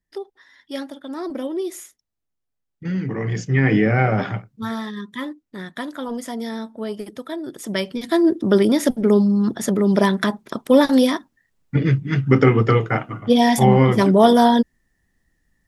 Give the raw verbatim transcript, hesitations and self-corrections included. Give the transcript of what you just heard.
tuh yang terkenal brownies. Hmm, brownies-nya ya. Nah kan nah kan kalau misalnya kue gitu kan sebaiknya kan belinya sebelum sebelum berangkat pulang ya. Mhm mhm, betul betul, Kak, heeh. Ya sama Oh pisang gitu. bolen.